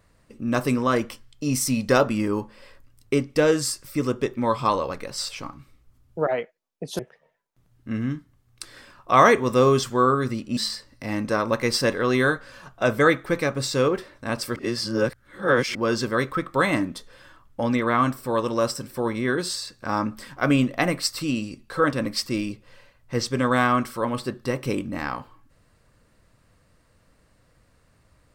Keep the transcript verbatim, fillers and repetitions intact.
nothing like E C W, it does feel a bit more hollow, I guess, Sean. Right. It's just... Mm-hmm. All right. Well, those were the East. And uh, like I said earlier, a very quick episode. That's for is the Hirsch was a very quick brand, only around for a little less than four years. Um, I mean, N X T, current N X T, has been around for almost a decade now.